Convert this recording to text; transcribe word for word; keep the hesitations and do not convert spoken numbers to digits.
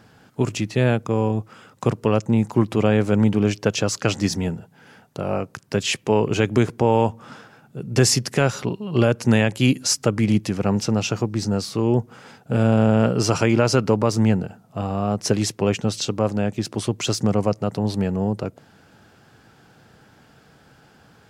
Určitě jako korporátní kultura je velmi důležitá část každý změny. Tak teď po, řekl bych, po desítkách let nějaký stability v rámci našeho biznesu e, zahájila se doba změny a celý společnost třeba v nějaký způsob přesměrovat na tom změnu. Tak